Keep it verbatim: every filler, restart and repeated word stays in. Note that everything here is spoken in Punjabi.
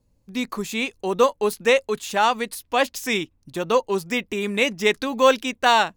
ਦੀ ਖੁਸ਼ੀ ਉਦੋਂ ਉਸ ਦੇ ਉਤਸ਼ਾਹ ਵਿੱਚ ਸਪੱਸ਼ਟ ਸੀ ਜਦੋਂ ਉਸ ਦੀ ਟੀਮ ਨੇ ਜੇਤੂ ਗੋਲ ਕੀਤਾ।